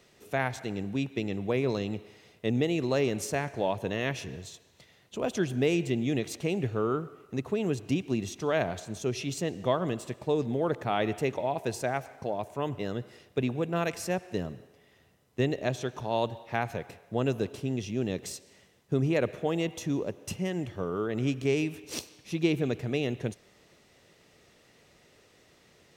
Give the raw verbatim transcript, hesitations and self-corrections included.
fasting and weeping and wailing, and many lay in sackcloth and ashes. So Esther's maids and eunuchs came to her, and the queen was deeply distressed. And so she sent garments to clothe Mordecai to take off his sackcloth from him, but he would not accept them. Then Esther called Hathach, one of the king's eunuchs, whom he had appointed to attend her, and he gave, she gave him a command concerning